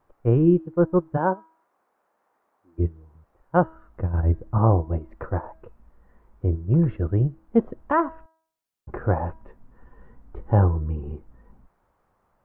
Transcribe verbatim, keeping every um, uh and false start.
Eight was so tough. You tough guys always crack. And usually it's after cracked. Tell me,